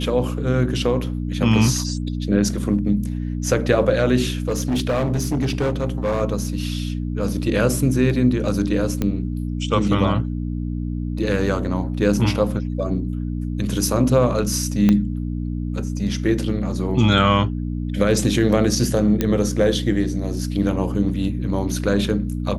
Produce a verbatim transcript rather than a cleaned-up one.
ich auch äh, geschaut. Ich habe mhm. das schnell gefunden. Ich sag dir aber ehrlich, was mich da ein bisschen gestört hat, war, dass ich, also die ersten Serien, die, also die ersten Staffeln, die waren, die, äh, ja genau, die ersten mhm. Staffeln die waren interessanter als die, als die späteren. Also ja. ich weiß nicht, irgendwann ist es dann immer das Gleiche gewesen. Also es ging dann auch irgendwie immer ums Gleiche. Aber